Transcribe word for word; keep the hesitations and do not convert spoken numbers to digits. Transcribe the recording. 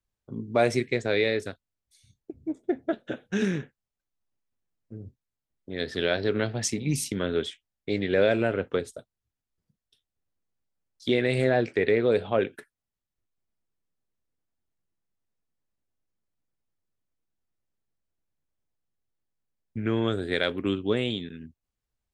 Va a decir que sabía esa. Mira, se le va a hacer una facilísima, socio. Y ni le voy a dar la respuesta. ¿Quién es el alter ego de Hulk? No, ese era Bruce Wayne.